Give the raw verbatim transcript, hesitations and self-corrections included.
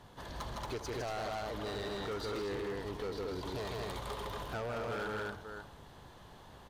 gets caught and then goes here and goes over the tank. However,